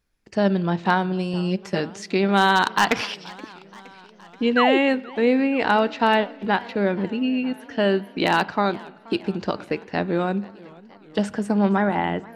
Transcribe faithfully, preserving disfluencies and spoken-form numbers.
determine my family to scream at. You know, maybe I'll try natural remedies because, yeah, I can't keep being toxic to everyone just because I'm on my red.